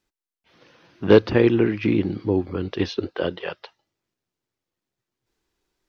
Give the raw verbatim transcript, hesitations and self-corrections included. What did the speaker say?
The Taylor Jean movement isn't dead yet.